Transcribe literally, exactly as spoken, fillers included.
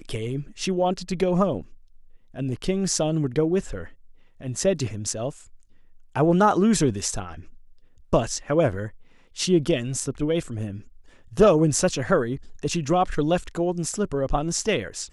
came, she wanted to go home, and the king's son would go with her, and said to himself, "I will not lose her this time." But, however, she again slipped away from him, though in such a hurry that she dropped her left golden slipper upon the stairs.